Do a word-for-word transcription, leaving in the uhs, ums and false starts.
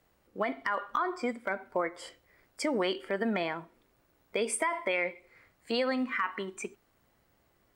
went out onto the front porch to wait for the mail. They sat there, feeling happy together.